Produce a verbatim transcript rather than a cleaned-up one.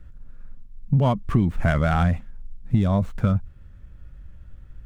"What proof have I?" he asked her.